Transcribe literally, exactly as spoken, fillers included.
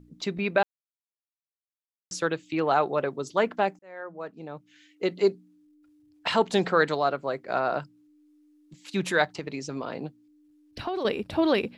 to be back, sort of feel out what it was like back there. What, you know, it, it helped encourage a lot of like uh, future activities of mine. Totally, totally.